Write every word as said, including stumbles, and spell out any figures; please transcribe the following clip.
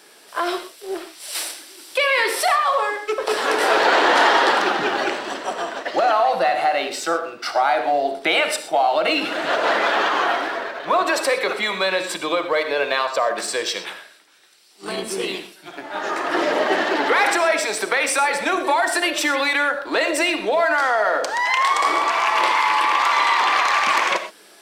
Uh, give me a shower! Well, that had a certain tribal dance quality. We'll just take a few minutes to deliberate and then announce our decision. Lindsay. Congratulations to Bayside's new varsity cheerleader, Lindsay Warner.